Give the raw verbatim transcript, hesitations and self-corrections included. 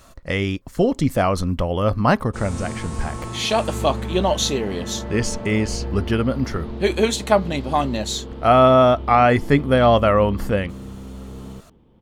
a forty thousand dollars microtransaction pack. Shut the fuck, you're not serious. This is legitimate and true. Who, who's the company behind this? Uh, I think they are their own thing.